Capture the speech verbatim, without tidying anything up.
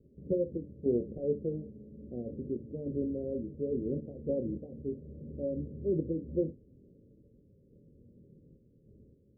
perfect for PowerShell, uh, to just grind in there, you throw your impact data, your battery, um, all the big big